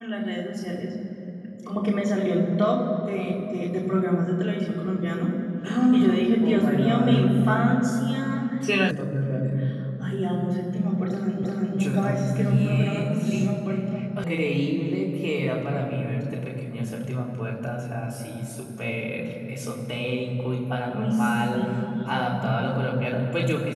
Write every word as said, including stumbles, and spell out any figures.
En las redes sociales, como que me salió el top de de de programas de televisión colombiano, y yo dije: Oh "Dios my mío, mi God. infancia". Sí, no, top de realidad. Ay, amo Séptima Puerta, Yo nunca va a existir un programa también. como Séptima Puerta. Increíble que era para mí ver de pequeño Séptima Puerta, o sea, así súper esotérico y Uy, paranormal, sí. adaptado a lo colombiano. Pues yo que